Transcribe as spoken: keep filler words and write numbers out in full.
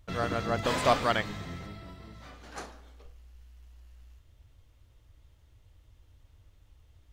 Run, run, run, don't stop running.